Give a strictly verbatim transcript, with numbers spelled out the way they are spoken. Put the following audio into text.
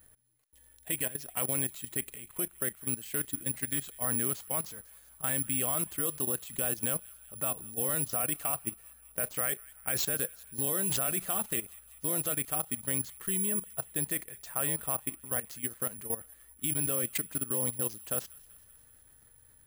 Hey guys, I wanted to take a quick break from the show to introduce our newest sponsor. I am beyond thrilled to let you guys know about Lorenzotti Coffee. That's right, I said it, Lorenzotti Coffee. Lorenzotti Coffee brings premium, authentic Italian coffee right to your front door, even though a trip to the rolling hills of Tuscany